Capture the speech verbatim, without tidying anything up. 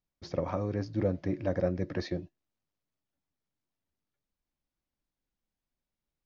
los trabajadores durante la Gran Depresión.